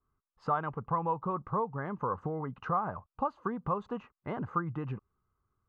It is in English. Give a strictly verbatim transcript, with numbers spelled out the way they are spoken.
Sign up with promo code PROGRAM for a four-week trial, plus free postage and free digital.